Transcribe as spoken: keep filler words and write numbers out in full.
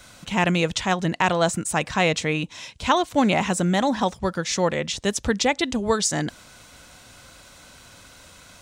Academy of Child and Adolescent Psychiatry, California has a mental health worker shortage that's projected to worsen